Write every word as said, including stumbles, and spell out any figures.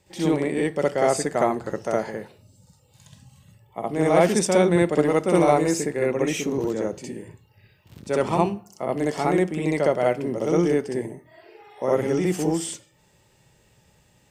में एक प्रकार से काम करता है। अपने लाइफ स्टाइल में परिवर्तन लाने से गड़बड़ी शुरू हो जाती है। जब हम अपने खाने पीने का पैटर्न बदल देते हैं और हेल्दी फूड्स